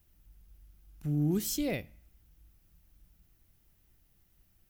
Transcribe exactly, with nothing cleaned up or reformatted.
不屑